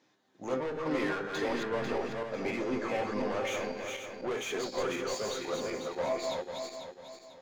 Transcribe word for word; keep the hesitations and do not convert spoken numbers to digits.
Liberal Premier Tony Rundle immediately called an election, which his party subsequently lost.